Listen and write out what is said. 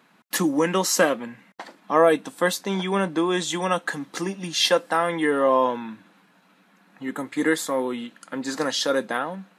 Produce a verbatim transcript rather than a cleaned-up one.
to Windows seven. Alright, the first thing you want to do is you want to completely shut down your um your computer. So you, I'm just gonna shut it down.